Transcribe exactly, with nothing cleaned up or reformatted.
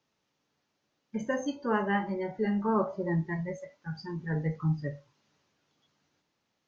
Está situada en el flanco occidental del sector central del concejo.